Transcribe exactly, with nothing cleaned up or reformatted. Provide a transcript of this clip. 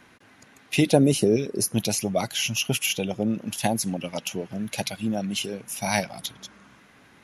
Peter Michel ist mit der slowakischen Schriftstellerin und Fernsehmoderatorin Katarina Michel verheiratet.